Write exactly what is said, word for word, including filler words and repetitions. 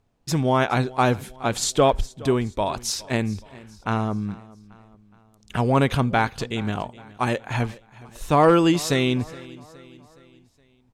reason why I, I've I've stopped doing bots and um, I want to come back to email. I have thoroughly seen